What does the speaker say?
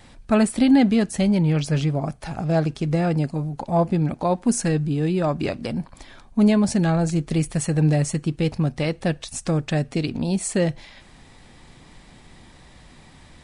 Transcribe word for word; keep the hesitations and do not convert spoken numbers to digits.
Palestrina je bio cenjen još za života, a veliki deo njegovog obimnog opusa je bio i objavljen. U njemu se nalazi trista sedamdeset pet moteta, sto četiri mise,